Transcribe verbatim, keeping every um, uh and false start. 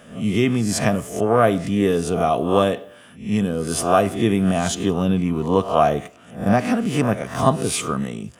you gave me these kind of four ideas about what, you know, this life-giving masculinity would look like. And that kind of became like a compass for me.